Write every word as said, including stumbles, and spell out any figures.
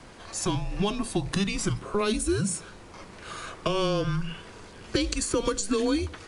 some wonderful goodies and prizes. Um, thank you so much, Zoe.